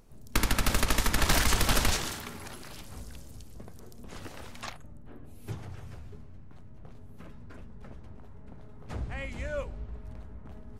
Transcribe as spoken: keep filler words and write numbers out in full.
Hey, you!